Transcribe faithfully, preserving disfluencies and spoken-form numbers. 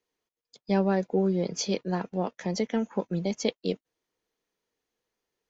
又為僱員設立獲強積金豁免的職業